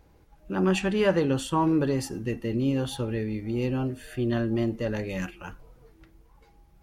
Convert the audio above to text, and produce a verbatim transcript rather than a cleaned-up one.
La mayoría de los hombres detenidos sobrevivieron finalmente a la guerra.